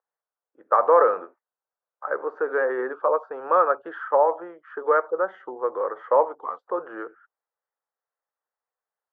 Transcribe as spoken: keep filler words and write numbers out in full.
e tá adorando. Aí você ganha ele e fala assim, mano, aqui chove, chegou a época da chuva agora, chove quase todo dia.